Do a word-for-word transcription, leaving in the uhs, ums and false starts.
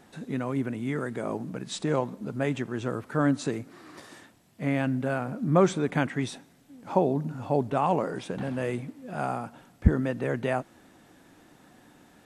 you know, even a year ago, but it's still the major reserve currency. And uh, most of the countries hold hold dollars, and then they uh, pyramid their debt.